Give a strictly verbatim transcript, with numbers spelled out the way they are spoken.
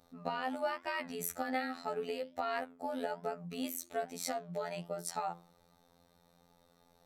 बालुवाका ढिस्कनाहरूले पार्कको लगभग बीस प्रतिशत बनेको छ।